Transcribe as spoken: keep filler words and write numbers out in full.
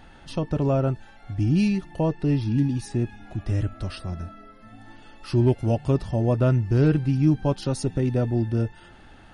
чатырларын бик каты җил исеп күтәреп ташлады. Шул ук вакыт һавадан бер дию патшасы пәйда булды.